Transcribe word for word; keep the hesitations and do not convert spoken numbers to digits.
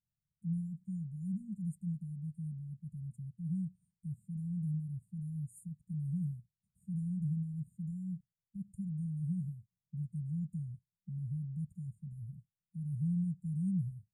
میں آپ کو بائبل کے رشتے مطابق یہ بات بتانا چاہتا ہوں کہ خداوند ہمارا خدا سخت نہیں ہے، خداوند ہمارا خدا پتھر بھی نہیں ہے، بلکہ وہ تو محبت کا خدا ہے، رحیم کریم ہے۔